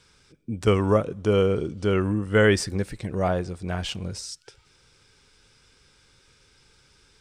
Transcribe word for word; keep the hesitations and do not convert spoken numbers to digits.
the the the very significant rise of nationalist